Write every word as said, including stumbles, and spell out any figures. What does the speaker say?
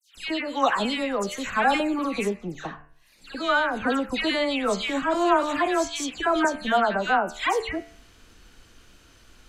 그리고 아니면 어찌 바람의 힘으로 되겠습니까? 그냥 별로 좋게 되는 일 없이 하루하루 하루 없이 시간만 지나가다가 아이